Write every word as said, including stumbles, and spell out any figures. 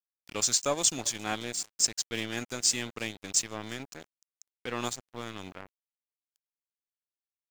Los estados emocionales se experimentan siempre intensivamente, pero no se pueden nombrar.